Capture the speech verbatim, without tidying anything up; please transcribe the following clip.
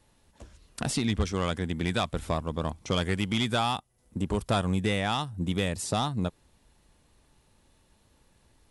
Ah sì, lì poi ci vuole la credibilità per farlo, però. Cioè la credibilità di portare un'idea diversa da...